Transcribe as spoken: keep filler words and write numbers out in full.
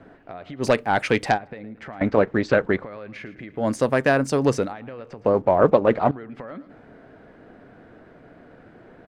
Uh, he was like actually tapping, trying to like reset recoil and shoot people and stuff like that. And so listen, I know that's a low bar, but like I'm rooting for him.